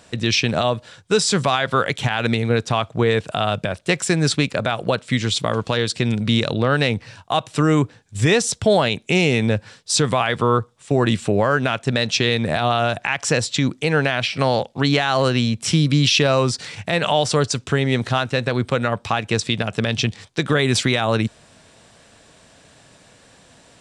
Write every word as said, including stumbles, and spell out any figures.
edition of the Survivor Academy. I'm going to talk with uh, Beth Dixon this week about what future Survivor players can be learning up through this point in Survivor forty-four, not to mention uh, access to international reality T V shows and all sorts of premium content that we put in our podcast feed, not to mention the greatest reality